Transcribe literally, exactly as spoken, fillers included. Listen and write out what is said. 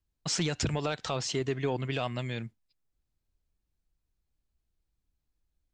Nasıl yatırım olarak tavsiye edebiliyor onu bile anlamıyorum.